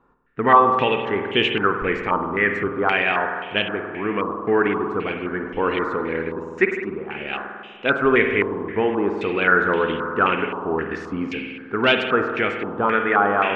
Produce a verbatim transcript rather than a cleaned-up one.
The Marlins called up Jake Fishman to replace Tommy Nance with the I L, and had to make room on the forty, but so by moving Jorge Soler to the sixty-day I L. That's really a paper move only, as Soler is already done for the season. The Reds placed Justin Dunn on the I L,